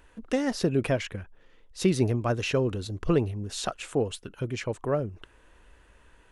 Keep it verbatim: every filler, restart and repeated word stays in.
"There," said Lukashka, seizing him by the shoulders and pulling him with such force that Ergushov groaned.